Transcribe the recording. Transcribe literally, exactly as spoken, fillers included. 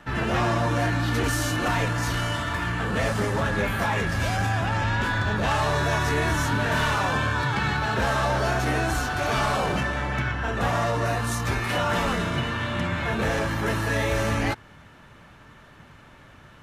all that disliked, and everyone you fight, and all that is now, and all that is gone, and all that's to come, and everything.